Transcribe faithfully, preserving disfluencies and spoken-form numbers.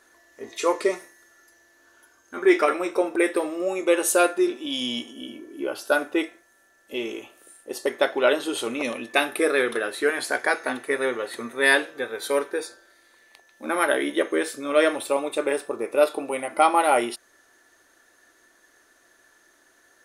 el choque. Un amplificador muy completo, muy versátil y, y, y bastante eh, espectacular en su sonido. El tanque de reverberación está acá, tanque de reverberación real de resortes. Una maravilla, pues no lo había mostrado muchas veces por detrás, con buena cámara. Ahí